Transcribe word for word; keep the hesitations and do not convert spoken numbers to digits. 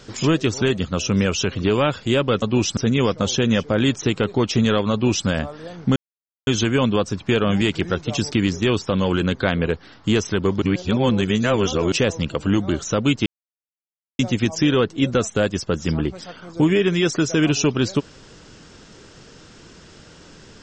В этих последних нашумевших делах я бы однодушно оценил отношение полиции как очень неравнодушное. Мы живем в двадцать первом веке, практически везде установлены камеры. Если бы был он навинял участников любых событий, идентифицировать и достать из-под земли. Уверен, если совершу преступление,